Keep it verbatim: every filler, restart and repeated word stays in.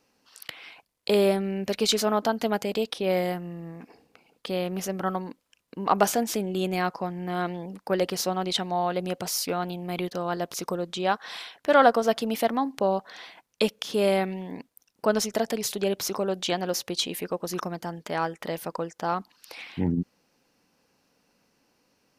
Ehm, perché ci sono tante materie che, mm, che mi sembrano mm, abbastanza in linea con mm, quelle che sono, diciamo, le mie passioni in merito alla psicologia, però la cosa che mi ferma un po' è che mm, quando si tratta di studiare psicologia nello specifico, così come tante altre facoltà, Mhm.